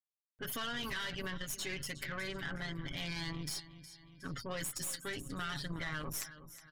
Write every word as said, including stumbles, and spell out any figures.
The following argument is due to Karim Amin and employs discrete martingales.